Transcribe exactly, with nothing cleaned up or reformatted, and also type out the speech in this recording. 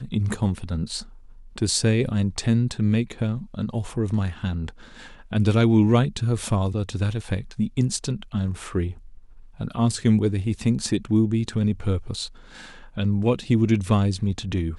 in confidence, to say I intend to make her an offer of my hand, and that I will write to her father to that effect the instant I am free, and ask him whether he thinks it will be to any purpose, and what he would advise me to do.